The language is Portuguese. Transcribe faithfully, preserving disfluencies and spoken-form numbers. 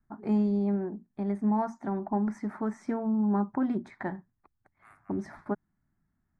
E eles mostram como se fosse uma política, como se fosse